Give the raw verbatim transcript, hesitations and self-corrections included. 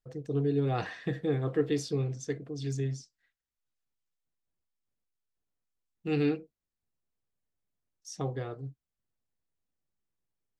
tentando melhorar, aperfeiçoando, se é que eu posso dizer isso. Uhum. Salgado.